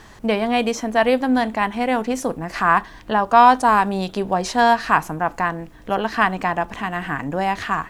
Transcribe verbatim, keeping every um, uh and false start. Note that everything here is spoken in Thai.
เดี๋ยวยังไงดิฉันจะรีบดำเนินการให้เร็วที่สุดนะคะแล้วก็จะมีกิฟต์วอเชอร์ค่ะสำหรับการลดราคาในการรับประทานอาหารด้วยค่ะ